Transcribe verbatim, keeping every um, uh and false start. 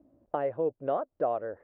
I hope not, daughter.